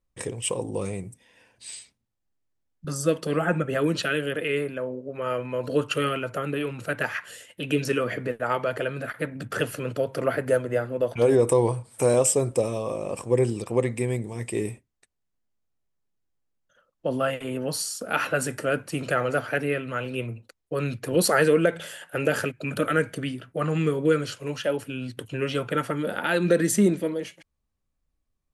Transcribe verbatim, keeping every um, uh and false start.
خير ان شاء الله يعني. بالظبط، والواحد ما بيهونش عليه غير ايه لو ما مضغوط شويه ولا بتاع ده، يقوم فتح الجيمز اللي هو بيحب يلعبها، كلام من ده، حاجات بتخف من توتر الواحد جامد يعني وضغطه. ايوه طبعا. انت اصلا انت اخبار ال- اخبار الجيمنج معاك ايه؟ والله بص، احلى ذكريات يمكن عملتها في حياتي هي مع الجيمنج. كنت بص عايز اقول لك، انا داخل الكمبيوتر انا الكبير، وانا امي وابويا مش ملوش قوي في التكنولوجيا وكده، فمدرسين فمش